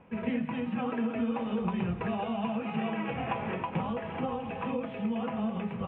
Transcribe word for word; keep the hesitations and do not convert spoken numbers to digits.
Bizi canını yakacağım. Kalk kalk koşmadan.